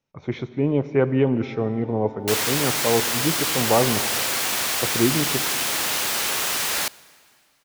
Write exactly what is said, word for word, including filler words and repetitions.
Осуществление всеобъемлющего мирного соглашения стало свидетельством важности посреднических